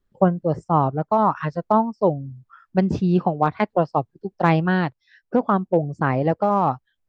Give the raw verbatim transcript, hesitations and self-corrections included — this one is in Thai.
คนตรวจสอบแล้วก็อาจจะต้องส่งบัญชีของวัดให้ตรวจสอบทุกๆไตรมาสเพื่อความโปร่งใสแล้วก็